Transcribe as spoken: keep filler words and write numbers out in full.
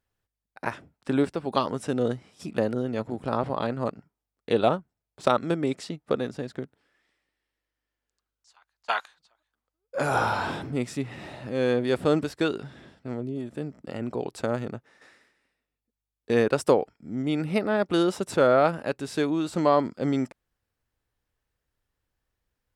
ah, det løfter programmet til noget helt andet, end jeg kunne klare på egen hånd. Eller sammen med Mixi, for den sags skyld. Tak, tak, tak. Ah, Mixi, øh, vi har fået en besked. Lige, den angår tørre hænder. Øh, der står, mine hænder er blevet så tørre, at det ser ud som om, at min